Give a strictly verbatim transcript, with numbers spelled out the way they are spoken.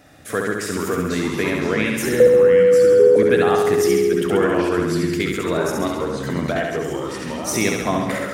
Fredrickson from the band Rancid. We've been off because he's been touring over in the U K for the last month. We're coming back with C M Punk.